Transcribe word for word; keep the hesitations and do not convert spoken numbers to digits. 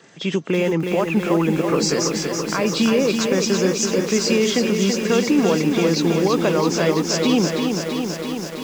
to play an important role in the process. I G A expresses its appreciation to these thirty volunteers who work alongside its team